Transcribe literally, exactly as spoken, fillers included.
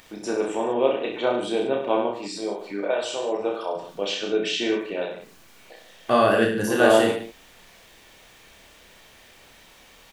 bir telefonu var. Ekran üzerinden parmak izni okuyor. En son orada kaldık. Başka da bir şey yok yani. Aa evet mesela şey